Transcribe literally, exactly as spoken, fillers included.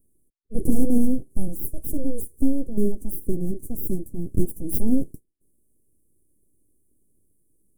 The capital is Switzerland's third largest financial center after Zurich